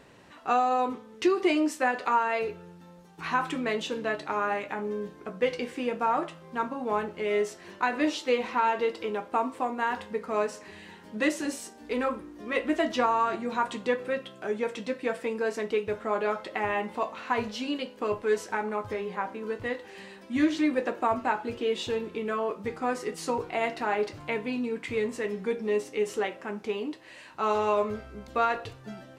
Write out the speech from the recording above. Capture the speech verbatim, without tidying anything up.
Um, two things that I have to mention that I am a bit iffy about. Number one is I wish they had it in a pump format, because this is, you know, with a jar you have to dip it, uh, you have to dip your fingers and take the product, and for hygienic purpose I'm not very happy with it. Usually with a pump application, you know, because it's so airtight, every nutrients and goodness is like contained, um, but